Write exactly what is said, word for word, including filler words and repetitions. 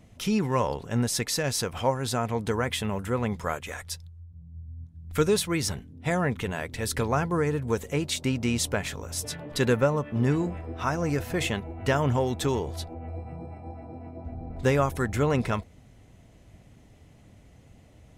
key role in the success of horizontal directional drilling projects. For this reason, Heron Connect has collaborated with H D D specialists to develop new, highly efficient downhole tools. They offer drilling companies